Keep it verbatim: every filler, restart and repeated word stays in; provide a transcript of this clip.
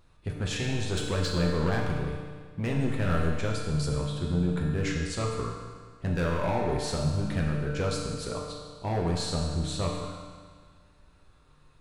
If machines displace labor rapidly, men who cannot adjust themselves to the new conditions suffer, and there are always some who cannot adjust themselves, always some who suffer.